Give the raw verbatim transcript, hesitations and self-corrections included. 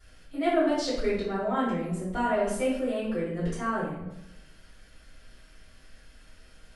He never much approved of my wanderings and thought I was safely anchored in the battalion.